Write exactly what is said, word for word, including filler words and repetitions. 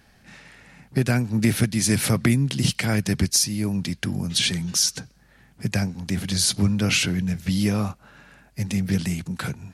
Wir danken dir für diese Verbindlichkeit der Beziehung, die du uns schenkst. Wir danken dir für dieses wunderschöne Wir, in dem wir leben können.